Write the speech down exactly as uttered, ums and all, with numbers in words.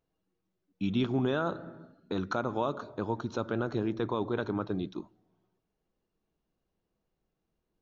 Hirigunea elkargoak egokitzapenak egiteko aukerak ematen ditu.